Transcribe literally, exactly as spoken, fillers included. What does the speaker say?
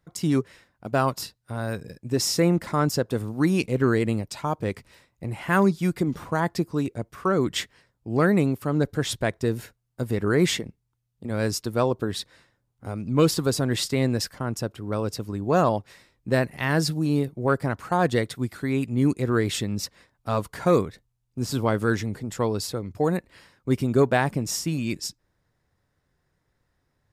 to you about uh, this same concept of reiterating a topic and how you can practically approach learning from the perspective of iteration. You know, as developers, um, most of us understand this concept relatively well, that as we work on a project, we create new iterations of code. This is why version control is so important. We can go back and see